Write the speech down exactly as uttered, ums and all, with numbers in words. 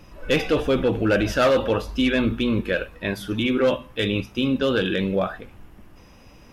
Esto fue popularizado por Steven Pinker en su libro El instinto del lenguaje.